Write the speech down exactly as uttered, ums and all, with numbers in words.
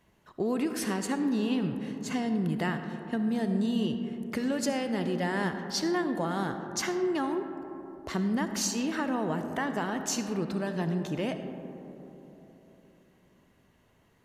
오육사삼님 사연입니다. 현미 언니, 근로자의 날이라 신랑과 창녕 밤낚시 하러 왔다가 집으로 돌아가는 길에